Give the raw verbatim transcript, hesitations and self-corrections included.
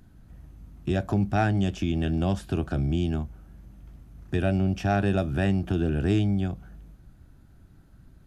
e accompagnaci nel nostro cammino per annunciare l'avvento del regno